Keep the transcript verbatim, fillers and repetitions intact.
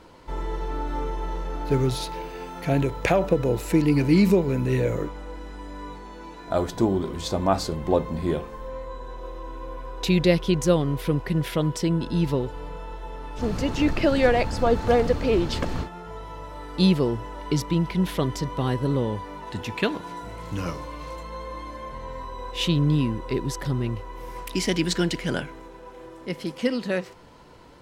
There was kind of palpable feeling of evil in the air. I was told it was just a massive blood in here. Two decades on from confronting evil. So did you kill your ex-wife Brenda Page? Evil is being confronted by the law. Did you kill her? No. She knew it was coming. He said he was going to kill her. If he killed her,